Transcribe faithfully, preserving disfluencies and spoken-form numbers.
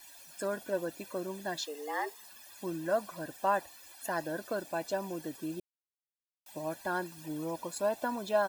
चड प्रगती करूंक नाशिल्ल्यान फुडलो घरपाठ सादर करपाच्या मुदती पोटांत गुळो कसो येता म्हज्या.